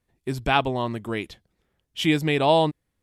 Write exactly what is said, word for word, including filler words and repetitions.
is Babylon the Great. She has made all